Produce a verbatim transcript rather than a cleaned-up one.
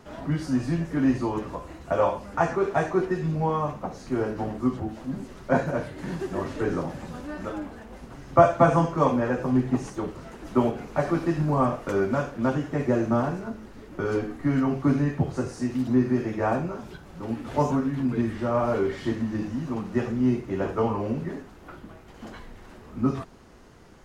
plus les unes que les autres. Alors, à, co à côté de moi, parce qu'elle m'en veut beaucoup, non, je plaisante. Non. Pas, pas encore, mais elle attend mes questions. Donc, à côté de moi, euh, Marika Gallman, euh, que l'on connaît pour sa série Mévé-Regan, donc trois volumes déjà euh, chez Milady, dont le dernier est La Dent Longue. Notre